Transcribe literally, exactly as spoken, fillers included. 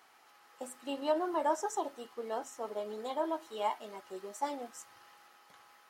Escribió numerosos artículos sobre mineralogía en aquellos años.